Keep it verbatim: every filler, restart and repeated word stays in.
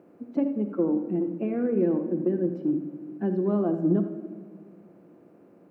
technical and aerial ability, as well as no